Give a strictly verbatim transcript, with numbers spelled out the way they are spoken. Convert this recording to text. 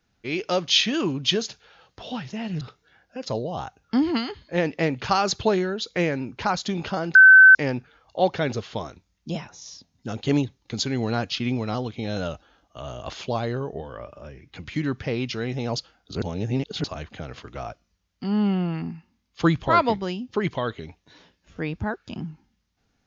of Chew. Just, boy, that is, that's a lot. Mm-hmm. And, and cosplayers and costume content and all kinds of fun. Yes. Now, Kimmy, considering we're not cheating, we're not looking at a uh, a flyer or a, a computer page or anything else. Is there anything else I kind of forgot? Mm. Free parking. Probably. Free parking. Free parking.